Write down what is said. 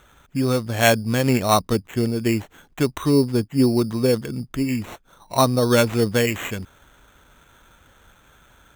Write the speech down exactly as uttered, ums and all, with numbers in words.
You have had many opportunities to prove that you would live in peace on the reservation.